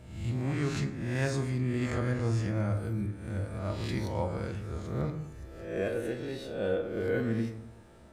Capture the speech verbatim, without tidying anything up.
Die Movio klingt mehr so wie ein Medikament, was ich in einer, in einer Apotheke brauche, ehrlich gesagt, oder? Ja, tatsächlich, äh, irgendwie nicht.